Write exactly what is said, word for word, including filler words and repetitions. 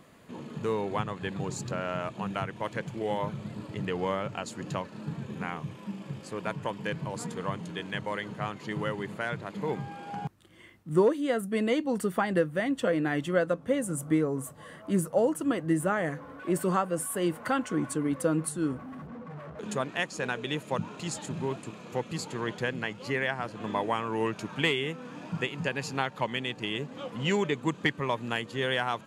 though one of the most uh, underreported war in the world as we talk now. So that prompted us to run to the neighboring country where we felt at home. Though he has been able to find a venture in Nigeria that pays his bills, his ultimate desire is to have a safe country to return to. To an extent, I believe for peace to go to, for peace to return, Nigeria has a number one role to play. The international community, you, the good people of Nigeria, have